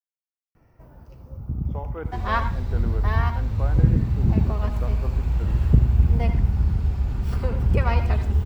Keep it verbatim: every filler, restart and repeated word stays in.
Software design ah. and delivery. Ah. And finally to consulting solutions. Geh weiter.